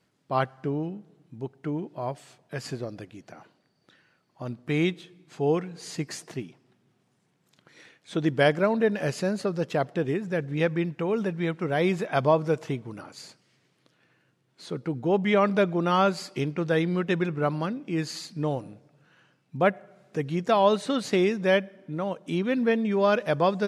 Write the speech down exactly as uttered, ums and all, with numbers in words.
Part two, Book two of Essays on the Gita, on page four sixty-three. So the background and essence of the chapter is that we have been told that we have to rise above the three gunas. So to go beyond the gunas into the immutable Brahman is known. But the Gita also says that no, even when you are above the